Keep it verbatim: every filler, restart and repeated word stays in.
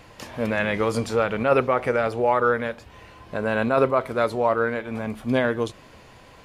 and then it goes into that another bucket that has water in it, and then another bucket that has water in it, and then from there it goes